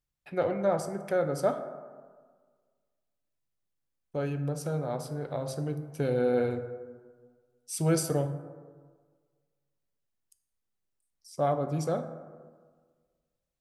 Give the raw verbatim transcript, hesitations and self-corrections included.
احنا قلنا عاصمة كندا صح؟ طيب مثلا عاصمة عاصمة آه، سويسرا. صعبة دي صح؟